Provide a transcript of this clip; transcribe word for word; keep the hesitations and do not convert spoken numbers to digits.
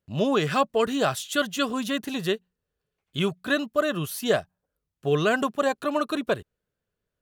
ମୁଁ ଏହା ପଢ଼ି ଆଶ୍ଚର୍ଯ୍ୟ ହୋଇଯାଇଥିଲି ଯେ ୟୁକ୍ରେନ ପରେ ରୁଷିଆ ପୋଲାଣ୍ଡ ଉପରେ ଆକ୍ରମଣ କରିପାରେ।